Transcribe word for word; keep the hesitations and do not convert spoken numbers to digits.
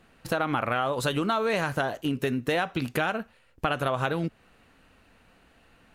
estar amarrado. O sea, yo una vez hasta intenté aplicar para trabajar en un